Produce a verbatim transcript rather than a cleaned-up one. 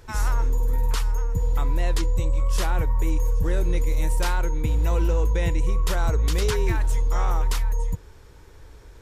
I'm everything you try to be. Real nigga inside of me. No little bandit, he proud of me. Uh.